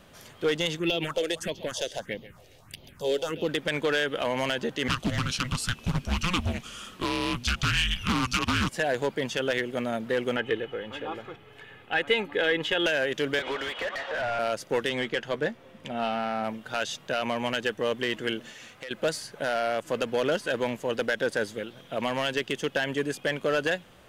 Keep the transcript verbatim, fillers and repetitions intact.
তো এই জিনিসগুলো মোটামুটি ছক কষা থাকে। তো ওটার উপর ডিপেন্ড করে আমার মনে হয় যে টিম কম্বিনেশনটা সেট করা প্রয়োজন এবং যেটাই যদি আই হোপ ইনশাআল্লাহ he will gonna they will gonna deliver ইনশাআল্লাহ। I think uh, inshallah it will be a good wicket, uh, sporting wicket hobe. ঘাসটা আমার মনে হয় যে probably it will help us for the bowlers এবং for the batters as well. আমার মনে হয় যে কিছু টাইম যদি স্পেন্ড করা যায়